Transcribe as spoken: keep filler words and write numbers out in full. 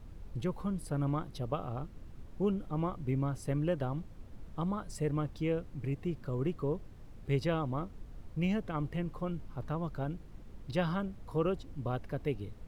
ᱡᱚᱠᱷᱚᱱ ᱥᱟᱱᱟᱢᱟᱜ ᱪᱟᱵᱟᱜᱼᱟ, ᱩᱱ ᱟᱢᱟᱜ ᱵᱤᱢᱟᱹ ᱥᱮᱢᱞᱮᱫᱟᱢ ᱟᱢᱟᱜ ᱥᱮᱨᱢᱟᱠᱤᱭᱟᱹ ᱵᱨᱤᱛᱛᱤ ᱠᱟᱹᱣᱰᱤ ᱠᱚ ᱵᱷᱮᱡᱟ ᱟᱢᱟ, ᱱᱤᱦᱟᱹᱛ ᱟᱢ ᱴᱷᱮᱱ ᱠᱷᱚᱱ ᱦᱟᱛᱟᱣ ᱟᱠᱟᱱ ᱡᱟᱦᱟᱱ ᱠᱷᱚᱨᱚᱪ ᱵᱟᱫ ᱠᱟᱛᱮ ᱜᱮ ᱾